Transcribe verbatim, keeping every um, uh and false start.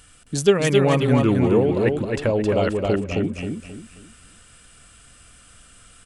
Is there, Is anyone, there anyone in the world I could tell what I've told you?